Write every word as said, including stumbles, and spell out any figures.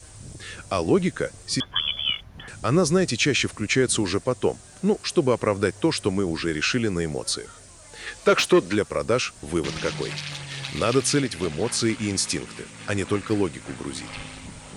А логика, она, знаете, чаще включается уже потом, ну, чтобы оправдать то, что мы уже решили на эмоциях. Так что для продаж вывод какой? Надо целить в эмоции и инстинкты, а не только логику грузить.